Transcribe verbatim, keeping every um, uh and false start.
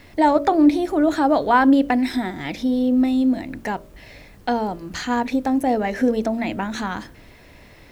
แล้วตรงที่คุณลูกค้าบอกว่ามีปัญหาที่ไม่เหมือนกับภาพที่ตั้งใจไว้คือมีตรงไหนบ้างคะ